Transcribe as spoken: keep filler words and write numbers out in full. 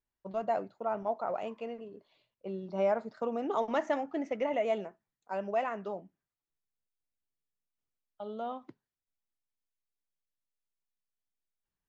الموضوع ده، او يدخلوا على الموقع او ايا كان اللي هيعرف يدخلوا منه، او مثلا ممكن نسجلها لعيالنا على الموبايل عندهم. الله.